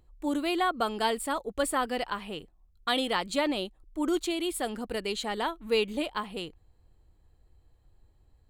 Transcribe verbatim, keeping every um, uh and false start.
पूर्वेला बंगालचा उपसागर आहे आणि राज्याने पुडुचेरी संघप्रदेशाला वेढले आहे.